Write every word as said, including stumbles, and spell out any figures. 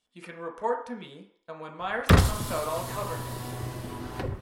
You can report to me, and when Myers comes out, I'll cover him.